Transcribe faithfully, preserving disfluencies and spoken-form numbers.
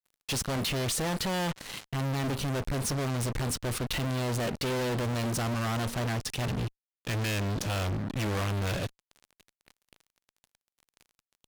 just going to Santa, and then became a principal and was a principal for ten years at Dillard and then Zamorano Fine Arts Academy. And then um, you were on the